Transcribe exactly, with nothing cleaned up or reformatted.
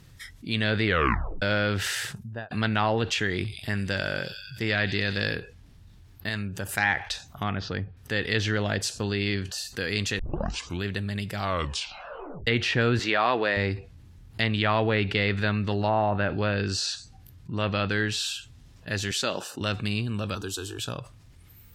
you know, the of that monolatry and the the idea that and the fact, honestly, that Israelites believed, the ancient believed in many gods. They chose Yahweh, and Yahweh gave them the law that was love others as yourself. Love me and love others as yourself.